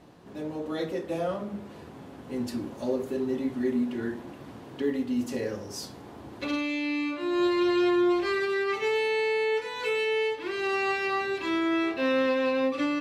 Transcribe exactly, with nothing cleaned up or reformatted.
Then we'll break it down into all of the nitty-gritty, dirt, dirty details.